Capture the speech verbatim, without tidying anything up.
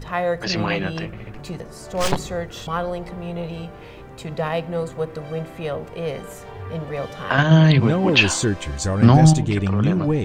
entire community, to the storm surge modeling community, to diagnose what the wind field is in real time. NOAA researchers are investigating new ways